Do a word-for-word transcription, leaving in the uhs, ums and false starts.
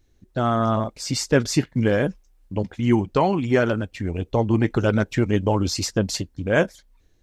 un système circulaire, donc lié au temps, lié à la nature. Étant donné que la nature est dans le système circulaire,